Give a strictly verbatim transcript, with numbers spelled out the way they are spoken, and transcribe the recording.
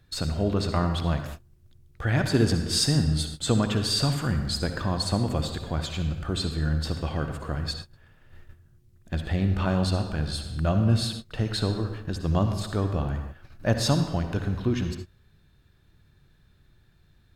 and hold us at arm's length. Perhaps it isn't sins so much as sufferings that cause some of us to question the perseverance of the heart of Christ. As pain piles up, as numbness takes over, as the months go by, at some point the conclusions